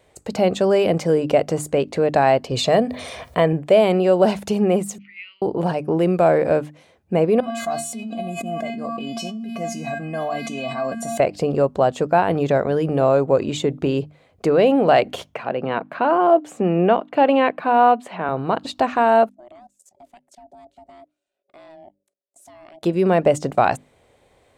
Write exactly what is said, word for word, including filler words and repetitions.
potentially until you get to speak to a dietitian. And then you're left in this real like limbo of maybe not trusting anything that you're eating because you have no idea how it's affecting your blood sugar and you don't really know what you should be doing, like cutting out carbs, not cutting out carbs, how much to have. What else affects your blood sugar? Um, so I give you my best advice.